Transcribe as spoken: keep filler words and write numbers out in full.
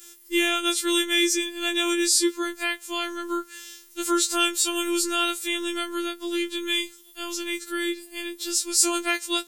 Yeah, that's really amazing, and I know it is super impactful. I remember the first time someone who was not a family member that believed in me. I was in eighth grade, and it just was so impactful.